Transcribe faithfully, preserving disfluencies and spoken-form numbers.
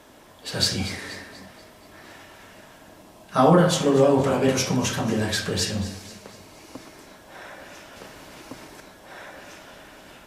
Es así. Ahora solo lo hago para veros cómo os cambia la expresión.